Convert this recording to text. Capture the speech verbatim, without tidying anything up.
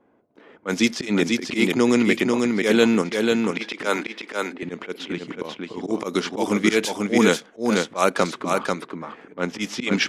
Man sieht sie in den Begegnungen mit den Offiziellen und Politikern, in denen plötzlich über Europa gesprochen wird, ohne ohne Wahlkampf gemacht. Man sieht sie im